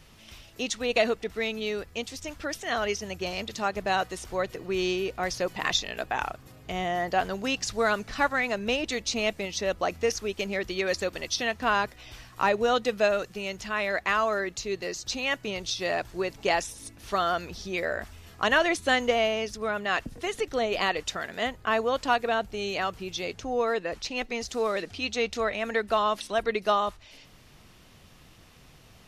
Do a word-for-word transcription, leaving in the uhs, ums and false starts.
Each week, I hope to bring you interesting personalities in the game to talk about the sport that we are so passionate about. And on the weeks where I'm covering a major championship, like this weekend here at the U S Open at Shinnecock, I will devote the entire hour to this championship with guests from here. On other Sundays where I'm not physically at a tournament, I will talk about the L P G A Tour, the Champions Tour, the P G A Tour, amateur golf, celebrity golf,